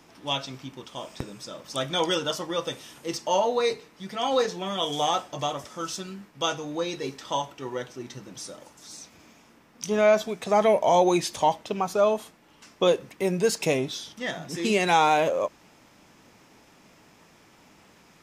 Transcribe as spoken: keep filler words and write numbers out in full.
watching people talk to themselves. Like, no, really, that's a real thing. It's always, you can always learn a lot about a person by the way they talk directly to themselves. You know, that's what, because I don't always talk to myself, but in this case, yeah, see? he and I...